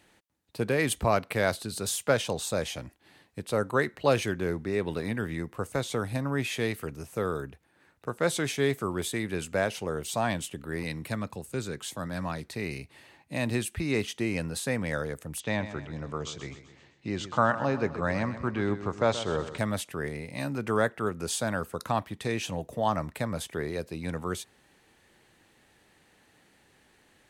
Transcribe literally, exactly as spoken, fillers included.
Today's podcast is a special session. It's our great pleasure to be able to interview Professor Henry Schaefer the third. Professor Schaefer received his Bachelor of Science degree in Chemical Physics from M I T and his P H D in the same area from Stanford University. He is currently the Graham-Perdue Professor of Chemistry and the Director of the Center for Computational Quantum Chemistry at the University.